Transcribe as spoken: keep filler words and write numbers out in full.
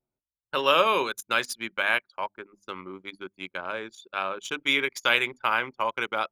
Hello, it's nice to be back talking some movies with you guys. Uh, it should be an exciting time talking about